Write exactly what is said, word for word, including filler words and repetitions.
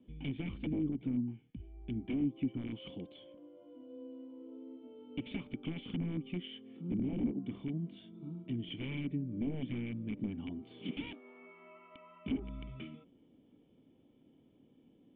en zag de wereld dan een beetje zoals God. Ik zag de klasgenootjes beneden op de grond en zwaaide minzaam met mijn hand.